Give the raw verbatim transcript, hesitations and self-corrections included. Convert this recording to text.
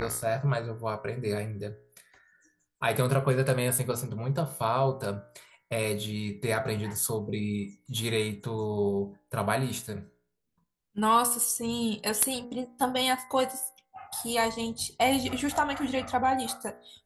deu certo, mas eu vou aprender ainda. Aí tem outra coisa também, assim, que eu sinto muita falta, é de ter aprendido sobre direito trabalhista. Nossa, sim, assim, pri- também as coisas que a gente. É ju- justamente o direito trabalhista.